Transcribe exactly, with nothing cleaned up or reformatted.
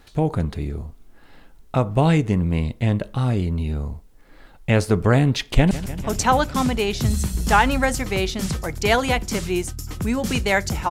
spoken to you. Abide in me, and I in you. As the branch cannot... Hotel accommodations, dining reservations, or daily activities, we will be there to help.